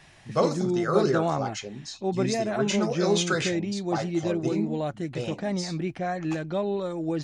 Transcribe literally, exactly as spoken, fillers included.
both of the earlier collections use the original illustration by Claudine Bane.